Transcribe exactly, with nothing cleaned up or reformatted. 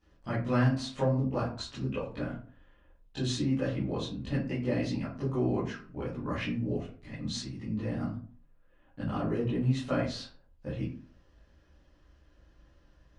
I glanced from the blacks to the doctor to see that he was intently gazing up the gorge where the rushing water came seething down, and I read in his face that he